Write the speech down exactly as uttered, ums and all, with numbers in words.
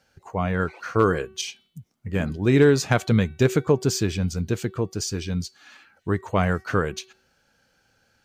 require courage. Again, leaders have to make difficult decisions, and difficult decisions require courage.